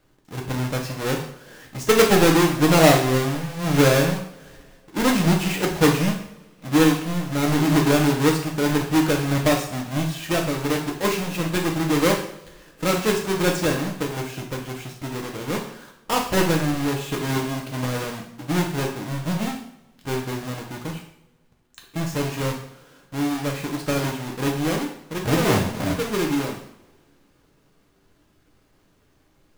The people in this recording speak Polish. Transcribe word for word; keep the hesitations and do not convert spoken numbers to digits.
dokumentacji gier. I z tego powodu wynalazłem, że ilość dni dziś obchodzi wielki, znany i wybrany włoski trener piłkarz i napastnik, mistrz świata z roku osiemdziesiątego drugiego, Francesco Graziani, pewnie także wszystkiego dobrego, a poza nim jeszcze urodzinki mają Wilfred Ndidi, to jest znany piłkarz, i Sergio, no i właśnie ustaliliśmy Region, Region, Region, Region.